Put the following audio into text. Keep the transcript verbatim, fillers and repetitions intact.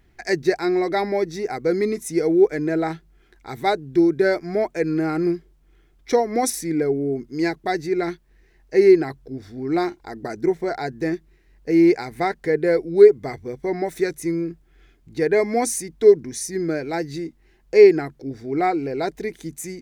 edze aŋlɔgamɔ dzi abe miniti ewo ene la, àva do ɖe mɔ enea nu. Tsɔ mɔ si le wò mia kpa dzi la, eye nàku ʋu la agbadroƒe ade, eye àva ke ɖe Woebaʋe ƒe mɔfiati ŋu. Dze ɖe mɔ si to ɖusime la dzi, eye nàku ʋu la le latrikiti